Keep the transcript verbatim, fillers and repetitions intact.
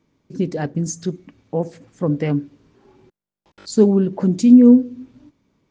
it have been stripped off from them. So we'll continue